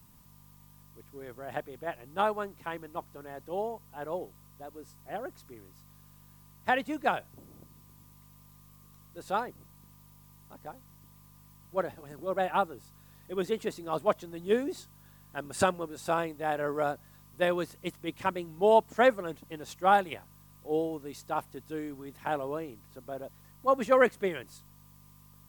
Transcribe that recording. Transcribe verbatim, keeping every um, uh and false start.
which we were very happy about. And no one came and knocked on our door at all. That was our experience. How did you go? The same. Okay. What, what about others? It was interesting. I was watching the news, and someone was saying that uh, there was it's becoming more prevalent in Australia, all the stuff to do with Halloween. So, but uh, what was your experience?